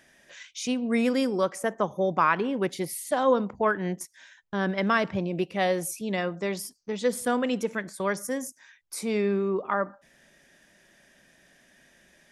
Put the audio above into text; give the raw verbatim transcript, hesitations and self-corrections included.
She really looks at the whole body, which is so important, um, in my opinion, because, you know, there's there's just so many different sources to our